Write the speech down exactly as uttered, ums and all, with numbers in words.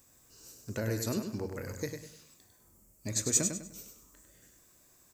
এটা ৰিজন হ'ব পাৰে ওকে নেক্সট কোৱেশ্চন